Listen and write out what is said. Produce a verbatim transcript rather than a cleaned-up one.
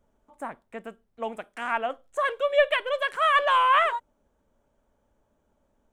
จากแกจะลงจากคานแล้วฉันก็มีโอกาสจะลงจากคานเหรอ